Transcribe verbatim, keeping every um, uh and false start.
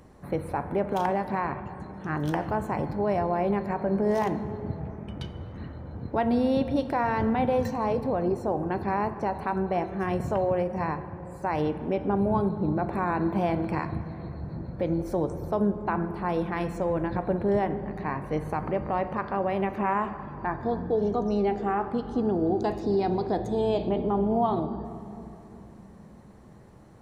เสร็จสับเรียบร้อยแล้วค่ะหั่นแล้วก็ใส่ถ้วยเอาไว้นะคะเพื่อนๆวันนี้พี่การไม่ได้ใช้ถั่วลิสงนะคะจะทำแบบไฮโซเลยค่ะใส่เม็ดมะม่วงหิมพานต์แทนค่ะเป็นสูตรส้มตำไทยไฮโซนะคะเพื่อนๆนะคะเสร็จสับเรียบร้อยพักเอาไว้นะคะเครื่องปรุงก็มีนะคะพริกขี้หนูกระเทียมมะเขือเทศเม็ดมะม่วง